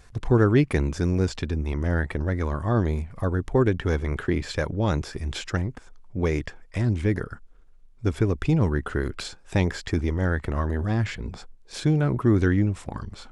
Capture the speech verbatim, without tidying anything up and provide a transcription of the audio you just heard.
The Puerto Ricans enlisted in the American Regular Army are reported to have increased at once in strength, weight, and vigor. The Filipino recruits, thanks to the American Army rations, soon outgrew their uniforms.